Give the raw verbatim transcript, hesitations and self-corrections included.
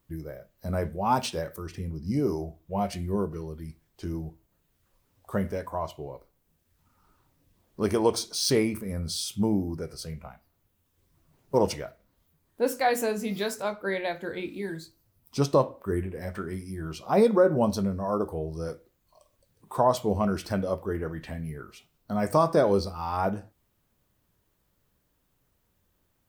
do that. And I've watched that firsthand with you, watching your ability to crank that crossbow up. Like, it looks safe and smooth at the same time. What else you got? This guy says he just upgraded after eight years. Just upgraded after eight years. I had read once in an article that crossbow hunters tend to upgrade every ten years. And I thought that was odd.